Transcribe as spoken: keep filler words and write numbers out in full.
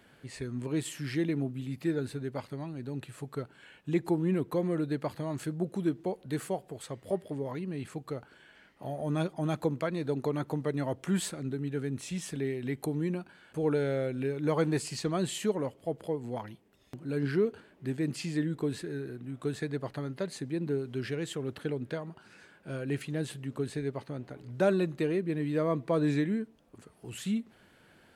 C'est un vrai sujet, les mobilités dans ce département. Et donc, il faut que les communes, comme le département fait beaucoup d'efforts pour sa propre voirie, mais il faut qu'on on accompagne. Et donc, on accompagnera plus en deux mille vingt-six les, les communes pour le, le, leur investissement sur leur propre voirie. L'enjeu des vingt-six élus conseil, du conseil départemental, c'est bien de, de gérer sur le très long terme euh, les finances du conseil départemental. Dans l'intérêt, bien évidemment, pas des élus, enfin, aussi,